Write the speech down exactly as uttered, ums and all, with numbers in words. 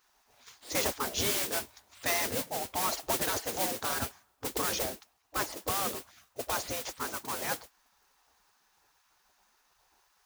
seja fadiga, febre ou tosse, poderá ser voluntário do projeto. Participando, o paciente faz a coleta